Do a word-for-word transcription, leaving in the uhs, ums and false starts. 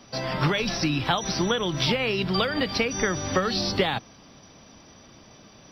Gracie helps little Jade learn to take her first step.